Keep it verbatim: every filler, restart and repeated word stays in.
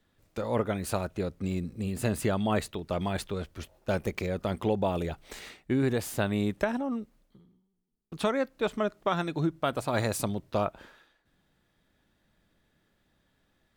organisaatiot, niin, niin sen sijaan maistuu tai maistuu, jos pystytään tekemään jotain globaalia yhdessä, niin tämähän on, sori, että jos mä nyt vähän niin kuin hyppään tässä aiheessa, mutta